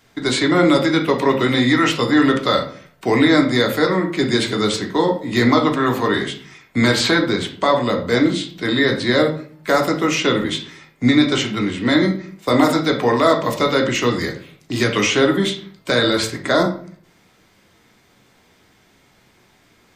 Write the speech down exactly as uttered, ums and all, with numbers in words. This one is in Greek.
Σήμερα να δείτε το πρώτο, είναι γύρω στα δύο λεπτά. Πολύ ενδιαφέρον και διασκεδαστικό, γεμάτο πληροφορίες. Mercedes Pavla Benz τελεία gr κάθετος service. Μείνετε συντονισμένοι, θα μάθετε πολλά από αυτά τα επεισόδια. Για το service, τα ελαστικά,